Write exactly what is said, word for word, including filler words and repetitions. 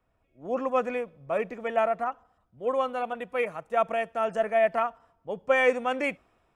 ఊర్లు వదిలి బయటికి వెళ్లారట. మూడు వందల మందిపై హత్యా ప్రయత్నాలు జరిగాయట. ముప్పై ఐదు మంది